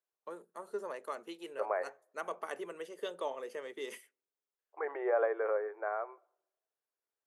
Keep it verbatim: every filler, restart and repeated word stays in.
อ๋ออ๋อคือสมัยก่อนพี่กินแบบน้ำประปาที่มันไม่ใช่เครื่องกรองเลยใช่ไหมพี่ไม่มีอะไรเลยน้ำ